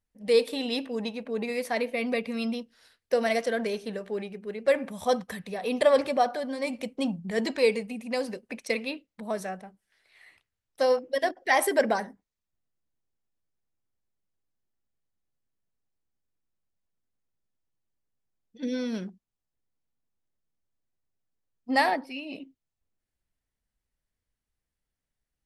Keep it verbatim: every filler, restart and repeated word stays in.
देख ही ली पूरी की पूरी, क्योंकि सारी फ्रेंड बैठी हुई थी। तो मैंने कहा चलो देख ही लो पूरी की पूरी, पर बहुत घटिया। इंटरवल के बाद तो उन्होंने कितनी गंद पेट दी थी ना उस पिक्चर की, बहुत ज्यादा। तो मतलब पैसे बर्बाद। हम्म। ना जी।